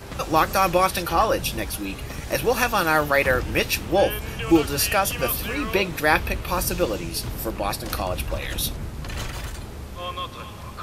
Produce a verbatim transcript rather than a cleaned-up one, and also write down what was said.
Locked On Boston College next week, as we'll have on our writer Mitch Wolf, who will discuss the three big draft pick possibilities for Boston College players.